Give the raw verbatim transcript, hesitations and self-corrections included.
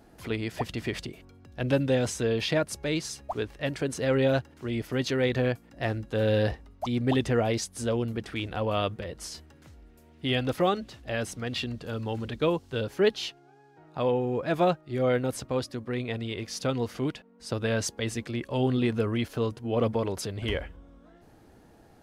roughly fifty fifty. And then there's a shared space with entrance area, refrigerator, and the demilitarized zone between our beds. Here in the front, as mentioned a moment ago, the fridge. However, you're not supposed to bring any external food, so there's basically only the refilled water bottles in here.